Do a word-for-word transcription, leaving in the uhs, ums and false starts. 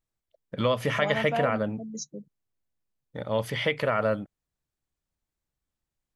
اللي هو في حاجة وانا حكر فعلا ما على، بحبش كده. يعني هو في حكر على